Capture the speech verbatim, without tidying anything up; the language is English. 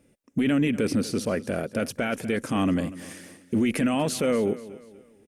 We don't need businesses like that. That's bad for the economy. We can also